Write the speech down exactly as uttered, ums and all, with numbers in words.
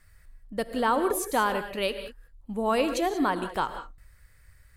the cloud Star Trek Voyager मालिका